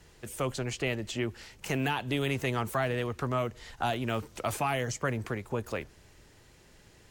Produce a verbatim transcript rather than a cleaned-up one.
that folks understand that you cannot do anything on Friday. They would promote, uh, you know, a fire spreading pretty quickly.